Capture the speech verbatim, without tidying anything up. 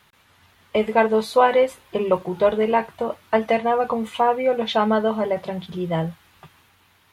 Edgardo Suárez, el locutor del acto, alternaba con Fabio los llamados a la tranquilidad.